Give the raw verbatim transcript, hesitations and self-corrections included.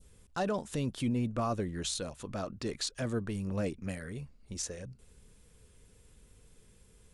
"I don't think you need bother yourself about Dick's ever being late, Mary," he said.